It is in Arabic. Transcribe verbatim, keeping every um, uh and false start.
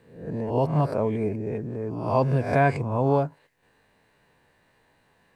لبطنك او للهضم بتاعك ان هو